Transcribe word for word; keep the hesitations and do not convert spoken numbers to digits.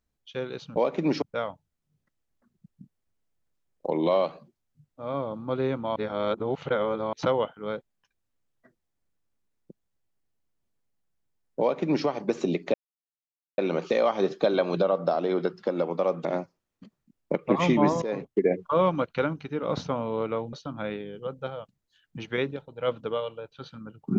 شايل الاسم هو اكيد مش. بتاعه. والله. اه امال ايه، ما هو ده وفرق ولا سوح الواد. هو اكيد مش واحد بس اللي اتكلم، تلاقي واحد اتكلم وده رد عليه وده اتكلم وده رد. اه ما اه بتمشيش ما هو بالساهل كده. اه ما الكلام كتير اصلا، ولو مثلا هي الواد ده مش بعيد ياخد رفد بقى ولا يتفصل من الكلية.